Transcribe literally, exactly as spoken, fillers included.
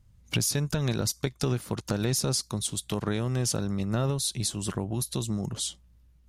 Presentan el aspecto de fortalezas con sus torreones almenados y sus robustos muros.